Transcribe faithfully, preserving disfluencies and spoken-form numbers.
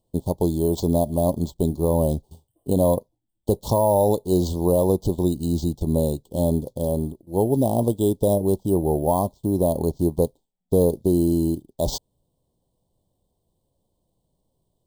a couple of years, and that mountain's been growing. You know, the call is relatively easy to make, and, and we'll, we'll navigate that with you. We'll walk through that with you, but the, the